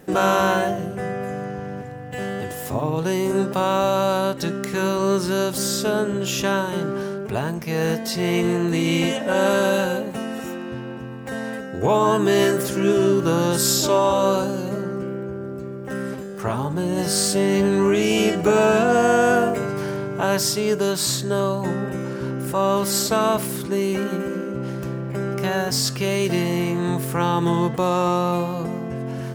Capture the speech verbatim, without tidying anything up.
and falling particles of sunshine blanketing the earth, warming through the soil, promising rebirth. I see the snow fall softly, cascading from above.